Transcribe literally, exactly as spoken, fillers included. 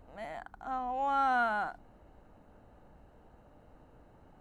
ไม่เอาอ่ะ